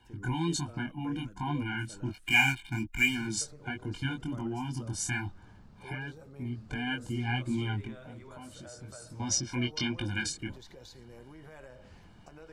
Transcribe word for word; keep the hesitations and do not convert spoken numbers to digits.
the groans of my older comrades with gasps and prayers I could hear through the walls of the cell helped me bear the agony until unconsciousness mercifully came to the rescue.